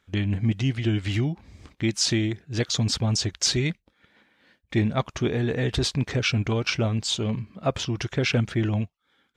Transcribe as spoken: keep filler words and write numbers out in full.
den Medieval View G C sechsundzwanzig C, den aktuell ältesten Cache in Deutschland, äh, absolute Cache-Empfehlung.